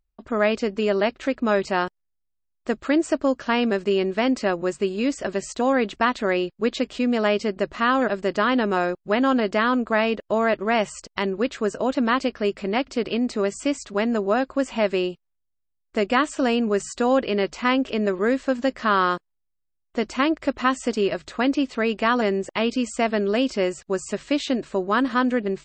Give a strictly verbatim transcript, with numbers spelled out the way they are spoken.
operated the electric motor. The principal claim of the inventor was the use of a storage battery, which accumulated the power of the dynamo, when on a downgrade, or at rest, and which was automatically connected in to assist when the work was heavy. The gasoline was stored in a tank in the roof of the car. The tank capacity of twenty-three gallons (eighty-seven liters) was sufficient for one hundred